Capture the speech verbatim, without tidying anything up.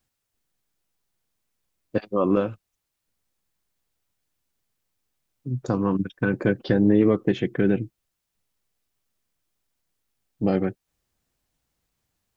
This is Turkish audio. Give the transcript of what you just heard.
Eyvallah. Tamamdır kanka. Kendine iyi bak. Teşekkür ederim. Bay bay.